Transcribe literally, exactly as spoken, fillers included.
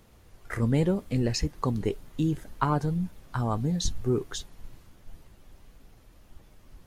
Romero en la sitcom de Eve Arden "Our Miss Brooks".